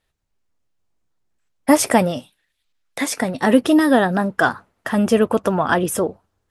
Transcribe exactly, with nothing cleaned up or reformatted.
確かに、確かに歩きながらなんか感じることもありそう。